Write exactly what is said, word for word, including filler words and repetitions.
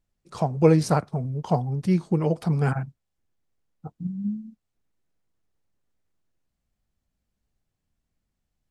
ของบริษัทของของที่คุณโอ๊คทำงานอืม